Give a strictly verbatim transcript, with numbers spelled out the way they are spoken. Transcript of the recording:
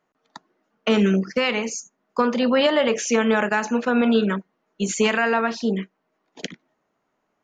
En mujeres, contribuye a la erección y orgasmo femenino, y cierra la vagina.